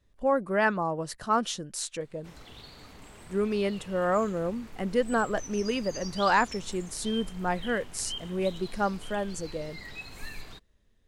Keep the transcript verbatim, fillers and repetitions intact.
Poor Grandma was conscience-stricken, drew me into her own room, and did not let me leave it until after she had soothed my hurts and we had become friends again.